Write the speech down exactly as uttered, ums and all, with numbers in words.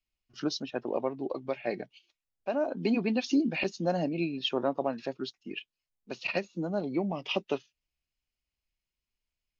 الفلوس مش هتبقى برضو اكبر حاجه. فانا بيني وبين نفسي بحس ان انا هميل للشغلانه طبعا اللي فيها فلوس كتير، بس حاسس ان انا اليوم ما هتحط في